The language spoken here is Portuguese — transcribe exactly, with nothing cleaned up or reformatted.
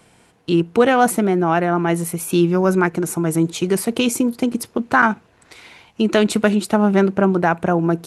E por ela ser menor, ela é mais acessível, as máquinas são mais antigas, só que aí sim tu tem que disputar. Então, tipo, a gente tava vendo pra mudar pra uma que